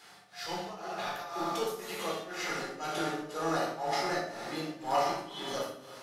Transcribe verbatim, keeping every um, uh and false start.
সোমবার ঢাকা উত্তর সিটি কর্পোরেশনের নির্বাচনী প্রচারণায় অংশ নেন বিএনপি মহাসচিব